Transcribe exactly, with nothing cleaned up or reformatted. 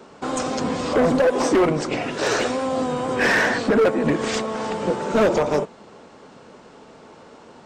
Студентське. Не